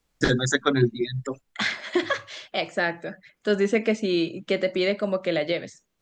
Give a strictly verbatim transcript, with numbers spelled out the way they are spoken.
Se mece con el viento. Exacto. Entonces dice que si, que te pide como que la lleves.